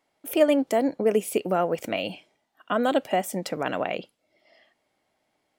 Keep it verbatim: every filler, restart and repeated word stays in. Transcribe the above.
feeling didn't really sit well with me. I'm not a person to run away.